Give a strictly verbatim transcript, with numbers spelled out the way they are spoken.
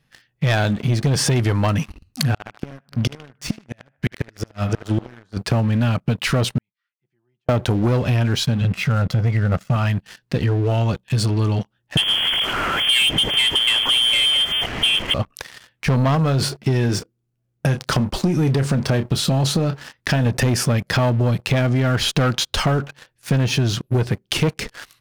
and he's going to save you money. Uh, I can't guarantee that because uh, there's lawyers that tell me not, but trust me, if you reach out to Will Anderson Insurance, I think you're going to find that your wallet is a little... Uh, Joe Mama's is a completely different type of salsa, kind of tastes like cowboy caviar, starts tart, finishes with a kick.